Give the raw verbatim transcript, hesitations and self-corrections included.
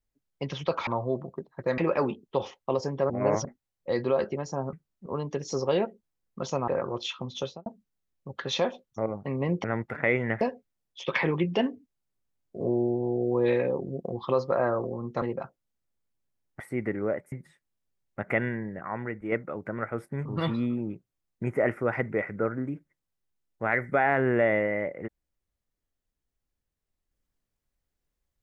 انت صوتك موهوب وكده هتعمل حلو قوي تحفه. خلاص انت اه. مثلا دلوقتي مثلا نقول انت لسه صغير، مثلا أربعتاشر خمستاشر سنه، واكتشفت اه. ان انت انا متخيل نفسي. صوتك حلو جدا و... وخلاص بقى، وانت عامل ايه بقى؟ نفسي دلوقتي مكان عمرو دياب او تامر حسني، وفي مئة الف واحد بيحضر لي، وعارف بقى ال-